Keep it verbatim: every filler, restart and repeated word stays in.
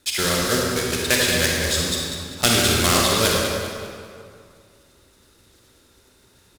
strong earthquake detection mechanisms hundreds of miles away.